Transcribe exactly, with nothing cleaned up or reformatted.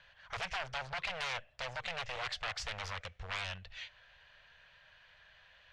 I think they're, they're looking at they're looking at the Xbox thing as like a brand.